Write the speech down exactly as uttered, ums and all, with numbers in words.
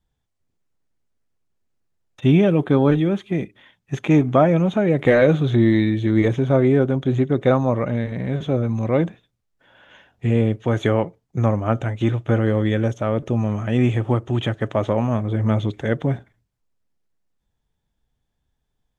Sí, a lo que voy yo es que, es que, va, yo no sabía que era eso, si, si hubiese sabido desde un principio que era hemorro- eh, eso de hemorroides, eh, pues yo, normal, tranquilo, pero yo vi el estado de tu mamá y dije, pues, pucha, ¿qué pasó, man? O sea, me asusté, pues.